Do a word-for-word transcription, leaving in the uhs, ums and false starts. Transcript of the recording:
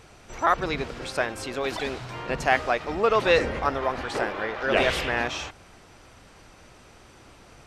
properly to the percents, he's always doing an attack like a little bit on the wrong percent, right? Early yeah. F smash.